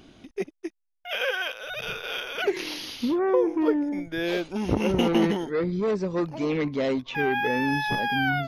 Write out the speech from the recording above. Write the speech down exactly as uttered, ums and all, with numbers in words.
I'm fucking dead. Bro, he has a whole gamer gadget chair, bro. He's fucking